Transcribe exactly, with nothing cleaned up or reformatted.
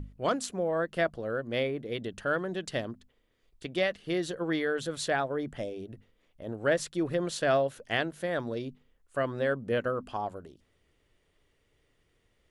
Once more Kepler made a determined attempt to get his arrears of salary paid and rescue himself and family from their bitter poverty.